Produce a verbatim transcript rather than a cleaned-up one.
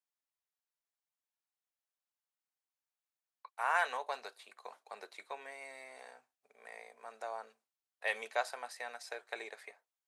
Ah, no, cuando chico. Cuando chico me, me mandaban. En mi casa me hacían hacer caligrafía.